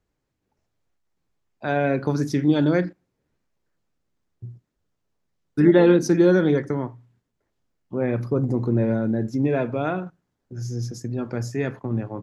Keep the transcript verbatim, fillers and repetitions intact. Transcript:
Euh, quand vous étiez venu à Noël? Celui-là, celui-là, même, exactement. Ouais, après, donc on a, on a dîné là-bas, ça, ça s'est bien passé. Après, on est rentré.